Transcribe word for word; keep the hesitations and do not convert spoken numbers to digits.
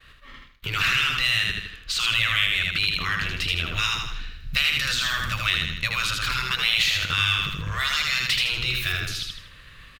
You know, how did Saudi Arabia beat Argentina? Well, they deserved the win. It was a combination of really good team defense